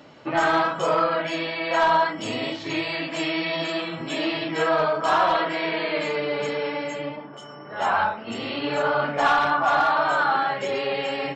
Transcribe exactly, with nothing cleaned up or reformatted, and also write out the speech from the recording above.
না করিয়া নিশিদিন নিজ ঘরে রাখিও তাহার